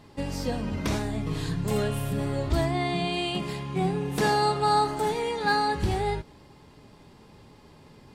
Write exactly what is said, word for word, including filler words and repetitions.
胸怀，我思维人怎么会老天